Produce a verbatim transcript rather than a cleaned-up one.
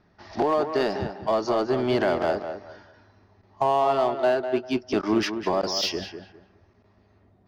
برو ده آزاده می رود. حال آنقدر بگید که روش باز شه.